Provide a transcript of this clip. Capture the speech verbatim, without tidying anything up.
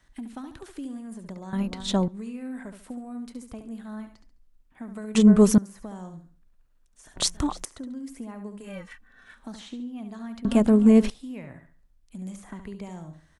and vital feelings of delight shall rear her form to stately height, her virgin bosom swell. Such thoughts to Lucy I will give, while she and I together live here in this happy dell.